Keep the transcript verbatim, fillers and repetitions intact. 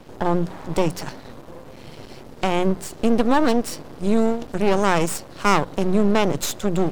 on data. And in the moment you realize how, and you manage to do